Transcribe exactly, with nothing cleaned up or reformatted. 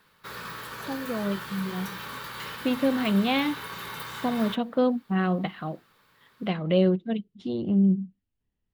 Xong rồi thì, à, phi thơm hành nhá, xong rồi cho cơm vào đảo, đảo đều cho đến khi ừm.